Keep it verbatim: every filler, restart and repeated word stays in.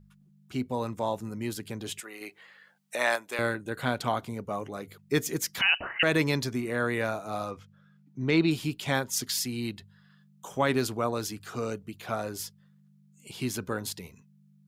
people involved in the music industry, and they're they're kind of talking about like it's it's kind of spreading into the area of maybe he can't succeed quite as well as he could because he's a Bernstein.